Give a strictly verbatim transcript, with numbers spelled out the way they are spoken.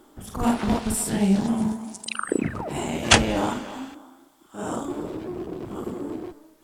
Ska jag bara säga något? Hej.